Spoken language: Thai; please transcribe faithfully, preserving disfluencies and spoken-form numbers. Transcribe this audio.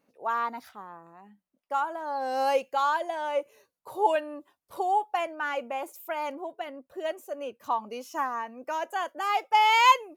ว่านะคะ ก็เลย ก็เลย คุณผู้เป็น my best friend ผู้เป็นเพื่อนสนิทของดิฉัน ก็จะได้เป็น